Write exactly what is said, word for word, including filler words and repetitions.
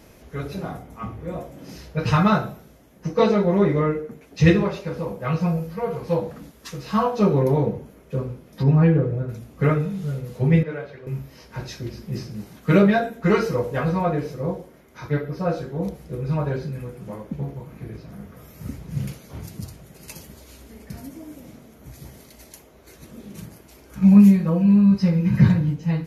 그렇지는 않고요. 다만 국가적으로 이걸 제도화시켜서 양성분 풀어줘서 좀 산업적으로 좀 부응하려는 그런 고민들을 지금 갖추고 있, 있습니다. 그러면 그럴수록 양성화될수록 가격도 싸지고 음성화될 수 있는 것도 많고 뭐 그렇게 되지 않을까. 오늘 너무 재밌는 강의 잘